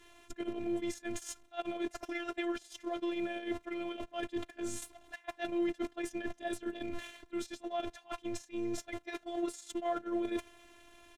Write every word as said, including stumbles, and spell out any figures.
Go to a movie since um, it's clear that they were struggling uh, for a budget because that movie took place in the desert and there was just a lot of talking scenes. Like Deadpool was smarter with it.